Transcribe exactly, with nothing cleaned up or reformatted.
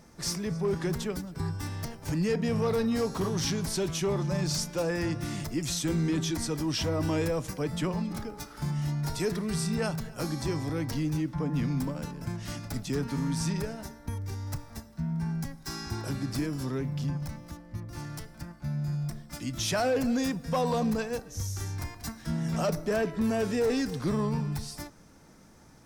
Слепой котенок, в небе воронье кружится черной стаей, и все мечется душа моя в потемках. Где друзья, а где враги, не понимая? Где друзья, а где враги? Печальный полонез опять навеет грусть.